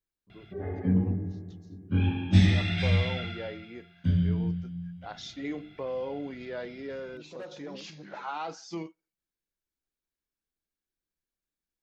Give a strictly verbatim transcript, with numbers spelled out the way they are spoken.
tinha pão, e aí eu achei um pão, e aí só tinha um pedaço.